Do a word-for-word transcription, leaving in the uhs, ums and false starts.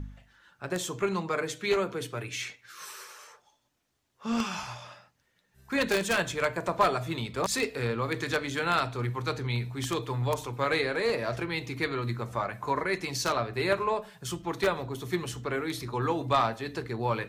Adesso prendo un bel respiro e poi sparisci. Qui Antonio Cianci, Raccattapalla finito. Se eh, lo avete già visionato, riportatemi qui sotto un vostro parere, altrimenti che ve lo dico a fare? Correte in sala a vederlo e supportiamo questo film supereroistico low budget che vuole